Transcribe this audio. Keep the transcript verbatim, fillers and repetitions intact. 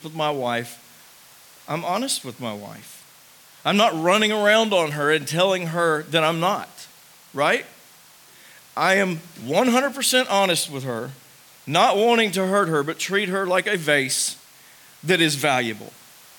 with my wife, I'm honest with my wife. I'm not running around on her and telling her that I'm not, right? I am one hundred percent honest with her, not wanting to hurt her, but treat her like a vase that is valuable.